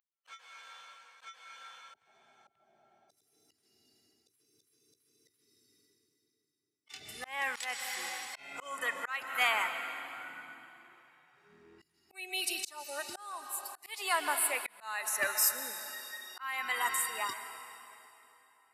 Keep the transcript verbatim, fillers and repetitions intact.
There, Redfield. Hold it right there. We meet each other at last. Pity I must say goodbye so soon. I am Alexia.